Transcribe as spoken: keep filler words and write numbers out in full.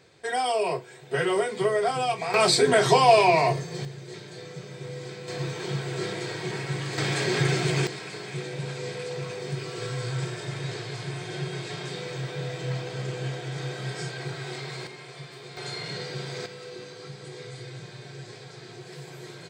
Pero dentro de nada, más y mejor.